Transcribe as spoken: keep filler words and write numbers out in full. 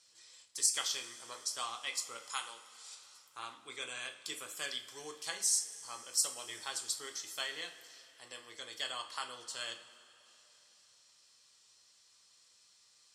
discussion amongst our expert panel. Um, we're going to give a fairly broad case um, of someone who has respiratory failure, and then we're going to get our panel to